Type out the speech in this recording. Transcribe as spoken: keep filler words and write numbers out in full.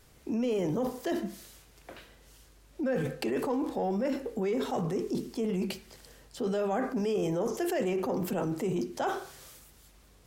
Menåtte. Mørkere kom på meg, og jeg hadde ikke lykt, så det ble menåtte før jeg kom fram til hytta.